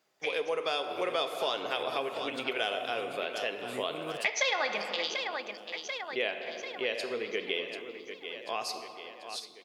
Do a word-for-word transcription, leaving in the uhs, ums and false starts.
What about what about fun? How how would, would you give it out of, out of uh, ten for fun? I'd say like an eight. I'd say like an eight. I'd say like yeah, yeah, it's a really good game. It's a really good game. Awesome.